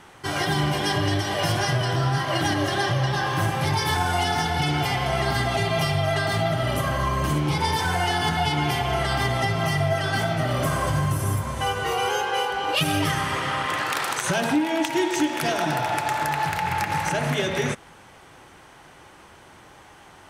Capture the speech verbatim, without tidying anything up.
София Шкипченко. София, ты...